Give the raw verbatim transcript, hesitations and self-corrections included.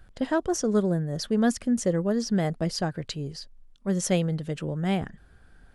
To help us a little in this, we must consider what is meant by Socrates, or the same individual man.